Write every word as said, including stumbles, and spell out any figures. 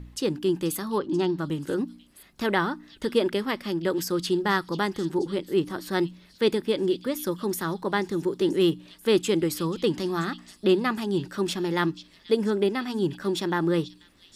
triển kinh tế xã hội nhanh và bền vững. Theo đó, thực hiện kế hoạch hành động số chín mươi ba của Ban Thường vụ huyện ủy Thọ Xuân về thực hiện nghị quyết số không sáu của Ban Thường vụ Tỉnh ủy về chuyển đổi số tỉnh Thanh Hóa đến năm hai nghìn không trăm hai mươi lăm, định hướng đến năm hai nghìn không trăm ba mươi.